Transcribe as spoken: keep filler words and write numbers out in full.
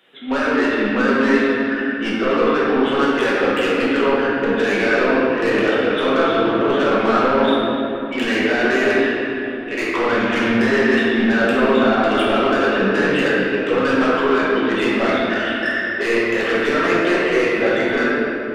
muebles, inmuebles y todos los recursos que a cualquier metro entregaron eh, las personas o grupos armados ilegales eh, con el fin de destinarlos a, a los pagos de las sentencias, de todo en el marco de justicia y paz. Eh, efectivamente, eh, la cifra